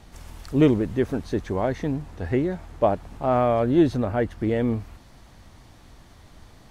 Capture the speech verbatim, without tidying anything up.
A little bit different situation to here, but uh, using the H P M